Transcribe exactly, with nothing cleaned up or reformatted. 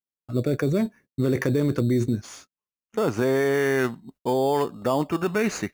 לפרק הזה, ולקדם את הביזנס. זה all down to the basic.